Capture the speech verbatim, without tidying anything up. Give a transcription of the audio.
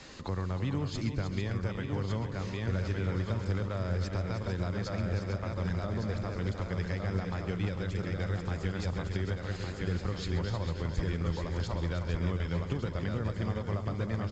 coronavirus. Y también te recuerdo también que la Generalitat celebra esta tarde la mesa interdepartamental donde está previsto que decaigan la mayoría de las restricciones a partir del próximo sábado, coincidiendo con la festividad del nueve de octubre. También relacionado con la pandemia nos